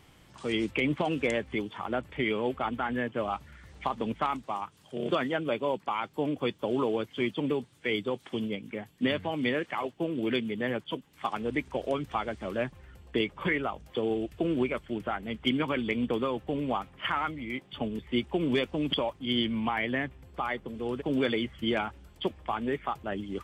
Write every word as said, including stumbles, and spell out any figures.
去警方嘅調查啦。譬如好簡單啫，就話發動三罷，好多人因為嗰個罷工去堵路啊，最終都被咗判刑嘅。另一方面咧，搞工會裏面咧又觸犯咗啲國安法嘅時候咧，被拘留。做工會嘅負責人，你點樣去領導到個工會參與從事工會嘅工作，而唔係咧帶動到啲工會嘅理事啊觸犯咗啲法例而